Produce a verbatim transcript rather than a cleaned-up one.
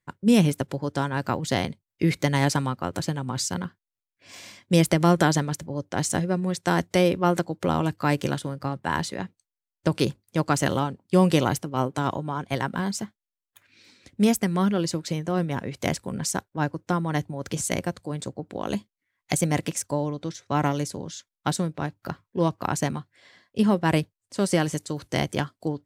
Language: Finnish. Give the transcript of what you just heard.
miehistä puhutaan aika usein yhtenä ja samankaltaisena massana. Miesten valta-asemasta puhuttaessa on hyvä muistaa, ettei valtakuplaan ole kaikilla suinkaan pääsyä. Toki jokaisella on jonkinlaista valtaa omaan elämäänsä. Miesten mahdollisuuksiin toimia yhteiskunnassa vaikuttaa monet muutkin seikat kuin sukupuoli. Esimerkiksi koulutus, varallisuus, asuinpaikka, luokka-asema, ihonväri, sosiaaliset suhteet ja